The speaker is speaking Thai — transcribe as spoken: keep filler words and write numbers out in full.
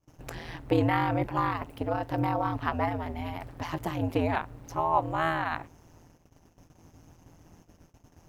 ปีหน้าไม่พลาดคิดว่าถ้าแม่ว่างพาแม่มาแน่ประทับใจจริงๆอ่ะชอบมาก